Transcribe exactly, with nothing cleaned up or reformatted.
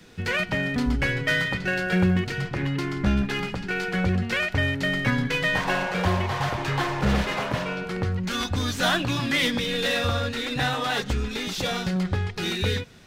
Ndugu zangu mimi leo ninawajulisha